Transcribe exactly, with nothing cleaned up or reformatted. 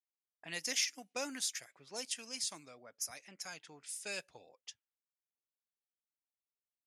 An additional bonus track was later released on their website entitled "Fairport".